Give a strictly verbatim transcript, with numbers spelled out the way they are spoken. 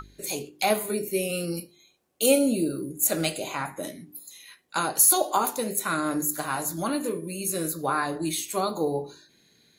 take everything in you to make it happen. Uh, so oftentimes, guys, one of the reasons why we struggle